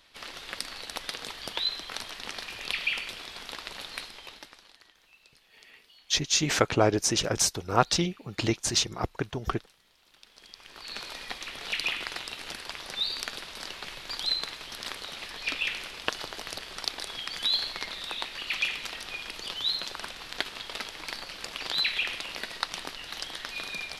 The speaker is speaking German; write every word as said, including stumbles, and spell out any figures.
Chi-Chi verkleidet sich als Donati und legt sich im abgedunkelten